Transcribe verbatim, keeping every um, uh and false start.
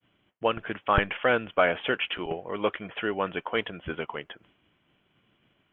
One could find friends by a search tool or looking through one's acquaintance's acquaintance.